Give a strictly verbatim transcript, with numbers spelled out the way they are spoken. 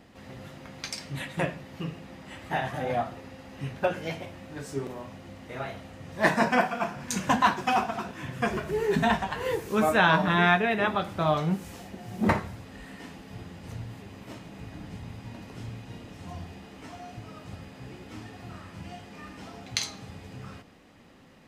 Ayo. Oke. Nesu. Cewek.อุตส่าห์หาด้วยนะปักตอง